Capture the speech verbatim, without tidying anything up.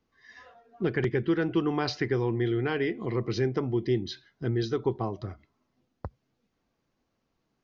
La caricatura antonomàstica del milionari el representa amb botins, a més de copa alta.